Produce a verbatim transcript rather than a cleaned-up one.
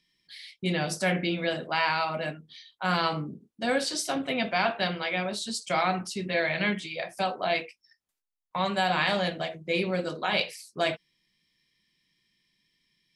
you know, started being really loud. And um, there was just something about them. Like I was just drawn to their energy. I felt like on that island, like they were the life. Like